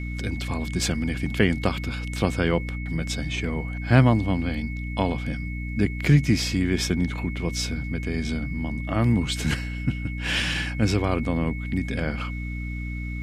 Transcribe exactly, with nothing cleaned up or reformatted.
En twaalf december negentien tweeëntachtig trad hij op met zijn show Herman van Veen, All of Him. De critici wisten niet goed wat ze met deze man aan moesten. En ze waren dan ook niet erg